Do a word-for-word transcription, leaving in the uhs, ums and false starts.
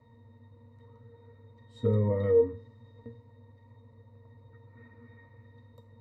So, um,